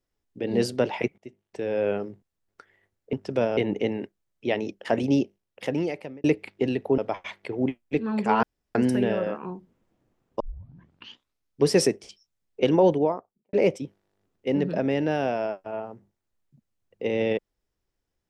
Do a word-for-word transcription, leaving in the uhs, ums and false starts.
مم. بالنسبة لحتة آه، انت ب... ان ان يعني خليني خليني اكمل لك اللي كنت بحكيه لك موضوع عن. الطيارة اه. بص يا ستي، الموضوع الآتي، ان مهم. بأمانة آه،